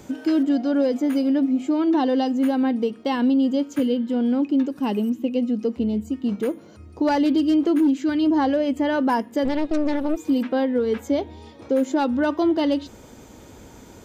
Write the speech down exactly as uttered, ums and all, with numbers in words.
কেউ জুতো রয়েছে যেগুলো ভীষণ ভালো লাগছিল আমার দেখতে। আমি নিজের ছেলের জন্য কিন্তু খাদিমস থেকে জুতো কিনেছি কিটো, কোয়ালিটি কিন্তু ভীষণই ভালো। এছাড়াও বাচ্চাদেরও কিন্তু এরকম স্লিপার রয়েছে, তো সব রকম কালেকশন